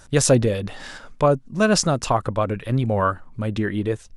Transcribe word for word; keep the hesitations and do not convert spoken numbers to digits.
Yes, I did. But let us not talk about it anymore, my dear Edith.